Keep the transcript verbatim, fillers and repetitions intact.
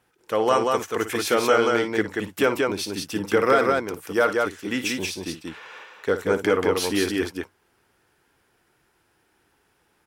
талантов, профессиональной компетентности, темпераментов, ярких личностей, как на первом съезде.